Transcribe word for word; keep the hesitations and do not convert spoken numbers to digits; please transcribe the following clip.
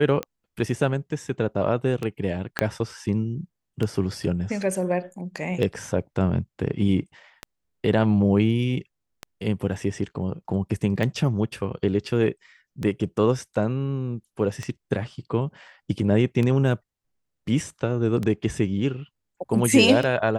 pero precisamente se trataba de recrear casos sin Sin resoluciones. resolver. Ok. Exactamente. Y era muy, eh, por así decir, como, como que te engancha mucho el hecho de, de que todo es tan, por así decir, trágico y que nadie tiene una pista de, dó- de qué seguir, cómo llegar Sí, a, a